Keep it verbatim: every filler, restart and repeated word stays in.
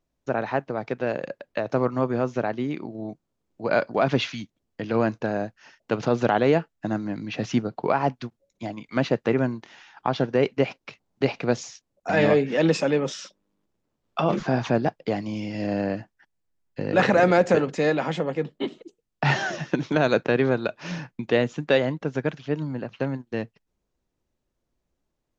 بيهزر على حد وبعد كده اعتبر ان هو بيهزر عليه و... و- وقفش فيه، اللي هو انت انت بتهزر عليا، انا م... مش هسيبك. وقعد يعني مشهد تقريبا عشر دقايق ضحك ضحك بس. يعني اي هو اي قلس عليه بس. اه ف... فلا يعني آه... في الاخر قام آه... قتله بتهيألي حشبه كده. لا لا تقريبا لا. انت يعني انت يعني انت ذكرت فيلم من الافلام اللي